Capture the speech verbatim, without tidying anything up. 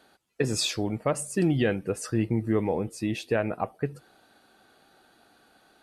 Es ist schon faszinierend, dass Regenwürmer und Seesterne abgetrennte